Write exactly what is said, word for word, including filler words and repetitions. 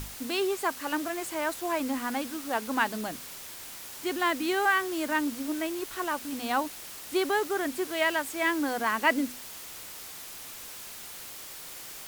बे हिसाब खालामग्रानि सायाव सहायनो हानाय गोहोआ गोमादोंमोन, जेब्ला बियो आंनि रां दिहुन्नायनि फाला फैनायाव जेबो गोरोन्थि गैयालासे आंनो रागा दिन्थि